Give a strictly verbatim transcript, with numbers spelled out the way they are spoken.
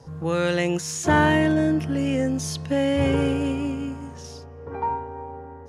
whirling silently in space.